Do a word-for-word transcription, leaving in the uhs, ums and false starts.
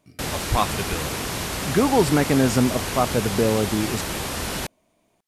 of profitability. Google's mechanism of profitability is